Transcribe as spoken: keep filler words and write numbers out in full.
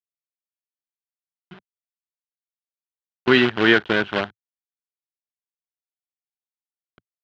Oui, oui, OK, je vois.